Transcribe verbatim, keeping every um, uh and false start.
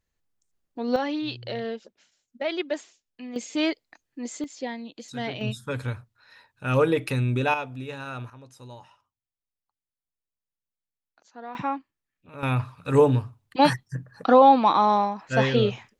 والله آه، في بالي بس نسيت. نسيت يعني مش اسمها فاكر- ايه. مش فاكرة. اقول لك كان بيلعب ليها محمد صلاح. صراحة. اه روما. مم... روما، اه ايوه. صحيح.